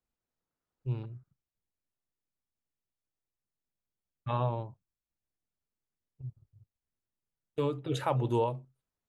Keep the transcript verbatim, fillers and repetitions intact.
嗯，哦，都都差不多。